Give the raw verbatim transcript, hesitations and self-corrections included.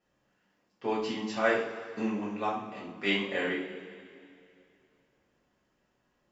Toh Chin Chai, Ng Woon Lam, and Paine Eric.